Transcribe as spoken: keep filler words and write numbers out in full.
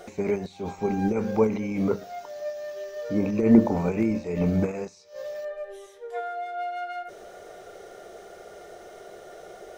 فرنسو فلم وليم يلا نقبري ذا الماس